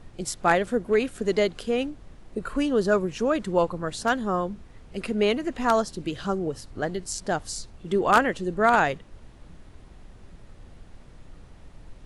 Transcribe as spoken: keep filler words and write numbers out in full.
In spite of her grief for the dead king, the queen was overjoyed to welcome her son home, and commanded the palace to be hung with splendid stuffs to do honor to the bride.